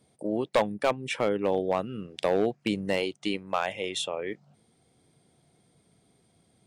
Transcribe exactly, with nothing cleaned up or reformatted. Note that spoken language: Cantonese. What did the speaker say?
古洞金翠路搵唔到便利店買汽水